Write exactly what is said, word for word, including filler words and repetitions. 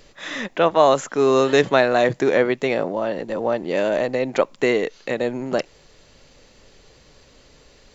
Drop out of school, live my life, do everything I want in that one year, and then dropped it, and then like